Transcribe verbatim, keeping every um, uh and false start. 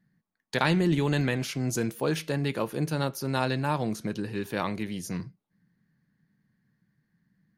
Drei Millionen Menschen sind vollständig auf internationale Nahrungsmittelhilfe angewiesen.